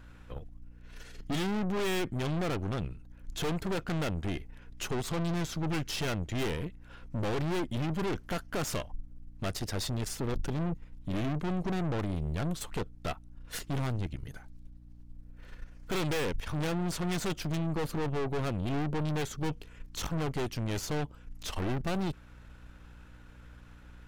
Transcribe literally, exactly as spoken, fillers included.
일부의 명나라군은 전투가 끝난 뒤 조선인의 수급을 취한 뒤에 머리의 일부를 깎아서 마치 자신이 쓰러뜨린 일본군의 머리인 양 속였다, 이러한 얘기입니다. 그런데 평양성에서 죽인 것으로 보고한 일본인의 수급 천여 개 중에서 절반이